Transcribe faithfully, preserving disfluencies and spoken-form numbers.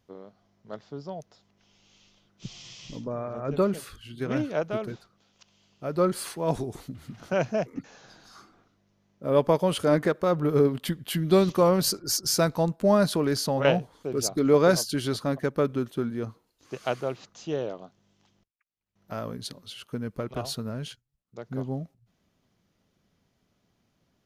euh, malfaisante. Oh bah, Adolphe, je dirais. Oui, Adolphe. Adolphe, waouh. Alors par contre, je serais incapable. euh, tu, tu me donnes quand même c- cinquante points sur les cent, Ouais, non? c'est Parce bien. que le reste, je serais incapable de te le dire. C'est Adolphe Thiers. Ah oui, ça, je connais pas le Non? personnage. Mais D'accord. bon.